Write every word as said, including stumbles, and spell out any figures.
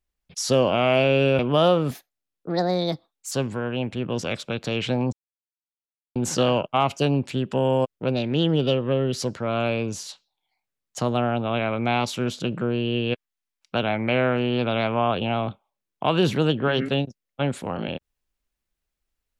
So I love really subverting people's expectations. And so often people, when they meet me, they're very surprised to learn that like, I have a master's degree, that I'm married, that I have all, you know, all these really great Mhm. things going for me.